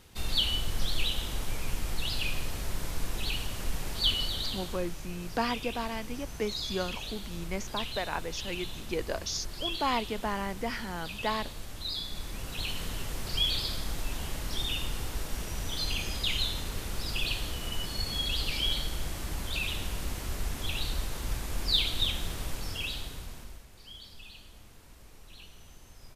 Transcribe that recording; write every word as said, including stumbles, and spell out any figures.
موازی برگ برنده بسیار خوبی نسبت به روش‌های دیگه داشت. اون برگ برنده هم در